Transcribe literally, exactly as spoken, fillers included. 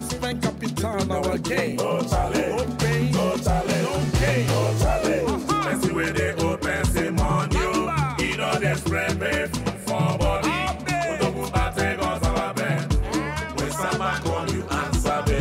Cinq capitaine our game. No challenge, no pain, no challenge, no gain, no challenge. Person where they open say money, you know they spread beef for body. Put up with that take us our bed. When someone call you answer.